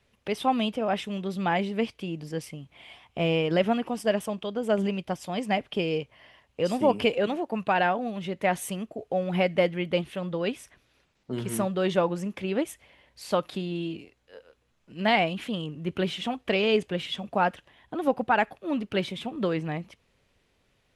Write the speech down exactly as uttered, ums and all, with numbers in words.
Pessoalmente, eu acho um dos mais divertidos, assim. É, levando em consideração todas as limitações, né? Porque eu não vou, Sim. que- eu não vou comparar um G T A V ou um Red Dead Redemption dois, que são Uhum. dois jogos incríveis, só que, né, enfim, de PlayStation três, PlayStation quatro, eu não vou comparar com um de PlayStation dois, né?